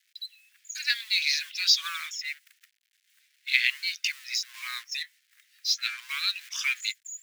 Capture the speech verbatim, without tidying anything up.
هذا من يجزم تاصغارتي يهنيكم دي سمغارتي سلام على المخامي.